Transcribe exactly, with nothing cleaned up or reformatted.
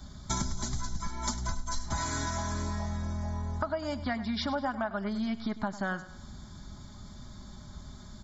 آقای گنجی، شما در مقاله که پس از